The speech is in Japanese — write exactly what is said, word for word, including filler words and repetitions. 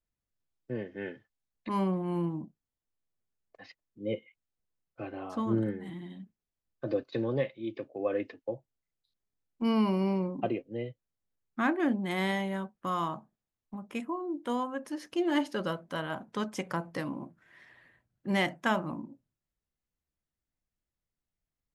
うんうん。うんうん。確かにね。だから、そうだうん。ね。まあどっちもね、いいとこ悪いとこうんあうん。るよね。あるね。やっぱ、もう基本動物好きな人だったら、どっち飼っても、ね、多分